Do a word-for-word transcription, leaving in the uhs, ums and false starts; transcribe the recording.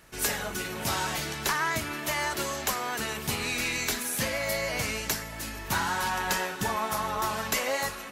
Tell me why I never wanna hear you say I want it.